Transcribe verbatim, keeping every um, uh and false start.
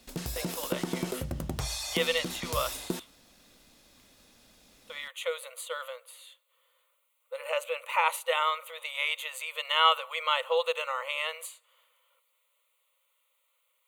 Thankful that you've given it to us through your chosen servants, that it has been passed down through the ages, even now that we might hold it in our hands.